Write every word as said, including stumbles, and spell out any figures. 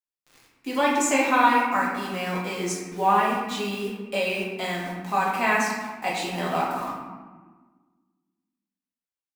If you'd like to say hi, our email is y g a m podcast at gmail dot com.